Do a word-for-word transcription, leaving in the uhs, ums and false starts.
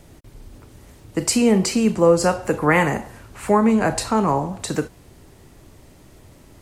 The T N T blows up the granite, forming a tunnel to the